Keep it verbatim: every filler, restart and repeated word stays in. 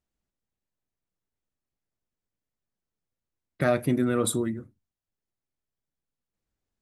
Cada quien tiene lo suyo.